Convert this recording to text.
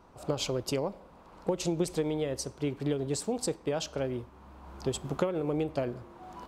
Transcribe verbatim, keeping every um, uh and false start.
нашего тела. Очень быстро меняется при определенных дисфункциях pH крови, то есть буквально моментально.